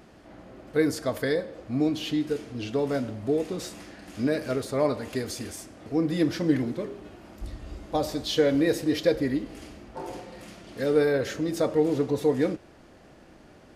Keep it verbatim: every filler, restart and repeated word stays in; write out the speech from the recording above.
Prende café, mund shitet në çdo vend të botës në restorantet e K F C-s. Unë ndihem shumë i lumtur, pasi që ne si një shtet i ri, edhe shumica prodhuesve në Kosovë janë